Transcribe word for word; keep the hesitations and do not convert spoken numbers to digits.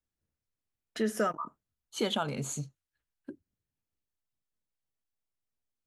这算吗？线上联系。